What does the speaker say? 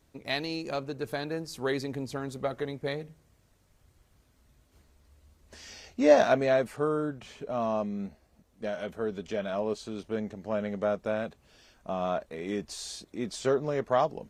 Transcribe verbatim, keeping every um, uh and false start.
any of the defendants raising concerns about getting paid? Yeah, I mean, I've heard, um, yeah, I've heard that Jenna Ellis has been complaining about that. Uh, it's it's certainly a problem.